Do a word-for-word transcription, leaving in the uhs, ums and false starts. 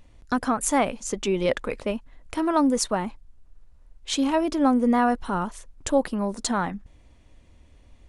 "I can't say," said Juliet quickly. "Come along this way." She hurried along the narrow path, talking all the time.